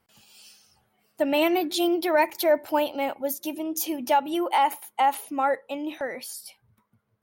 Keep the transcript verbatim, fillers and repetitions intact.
The managing director appointment was given to W. F. F. Martin Hurst.